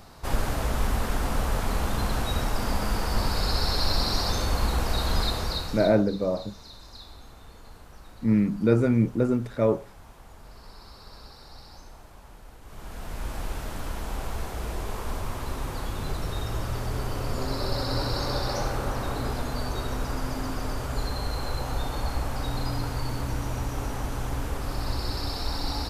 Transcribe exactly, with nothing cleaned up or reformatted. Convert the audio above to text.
نقلب واحد. امم لازم لازم تخوف.